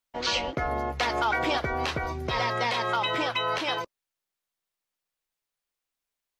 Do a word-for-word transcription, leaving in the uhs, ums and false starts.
That's a pimp. That, that's a pimp. Pimp.